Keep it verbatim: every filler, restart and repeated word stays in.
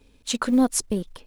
She could not speak.